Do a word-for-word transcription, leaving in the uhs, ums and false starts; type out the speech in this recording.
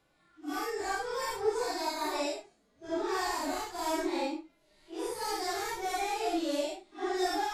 मन अब में पूछा जाता है तुम्हारा रब कौन है, इसका जवाब देने के लिए हम लोग